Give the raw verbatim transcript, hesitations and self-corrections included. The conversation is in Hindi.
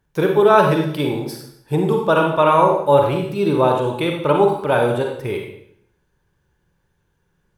त्रिपुरा हिल किंग्स हिंदू परंपराओं और रीति रिवाजों के प्रमुख प्रायोजक थे।